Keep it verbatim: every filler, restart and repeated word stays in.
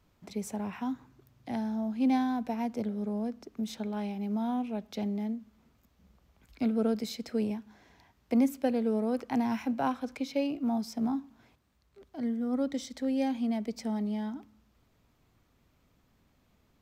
أدري صراحة. آه وهنا بعد الورود ما شاء الله يعني مرة تجنن الورود الشتوية. بالنسبة للورود أنا أحب أخذ كل شيء موسمه. الورود الشتوية هنا بيتونيا،